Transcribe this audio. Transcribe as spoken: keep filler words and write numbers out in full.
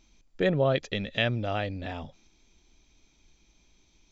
Bin white in M nine now.